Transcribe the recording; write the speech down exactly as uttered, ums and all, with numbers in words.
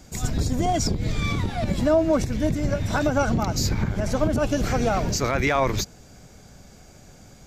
سداس شنو هو المشكل بديت تحمل اغماس يا سوق مش راكي الخضياور صغار دياور